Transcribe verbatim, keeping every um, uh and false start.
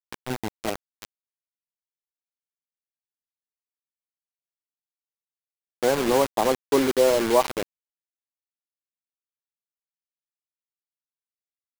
فاهم اللي هو انت عملت كل ده لوحدك.